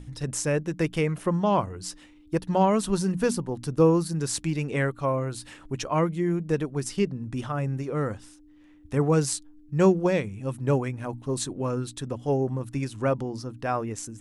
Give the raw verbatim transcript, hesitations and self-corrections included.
had said that they came from Mars, yet Mars was invisible to those in the speeding air cars, which argued that it was hidden behind the Earth. There was no way of knowing how close it was to the home of these rebels of Dalius'